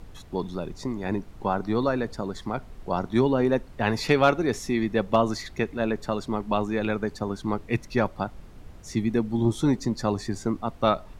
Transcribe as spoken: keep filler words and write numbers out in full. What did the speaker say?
futbolcular için. Yani Guardiola ile çalışmak, Guardiola ile yani şey vardır ya C V'de bazı şirketlerle çalışmak, bazı yerlerde çalışmak etki yapar. C V'de bulunsun için çalışırsın. Hatta